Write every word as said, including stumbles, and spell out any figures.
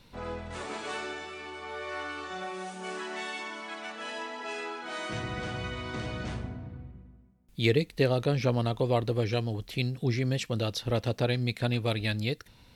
Երեք տեղական ժամանակով արդավաժամը ութին ուժի մեջ մտած հրաթաթարեն մի քանի վարյան յետ